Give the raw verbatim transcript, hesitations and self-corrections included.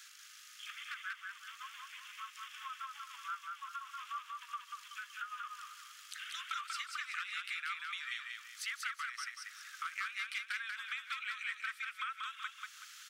Pero siempre hay alguien que graba un video, siempre aparece. Hay alguien que está en el momento le, le está filmando.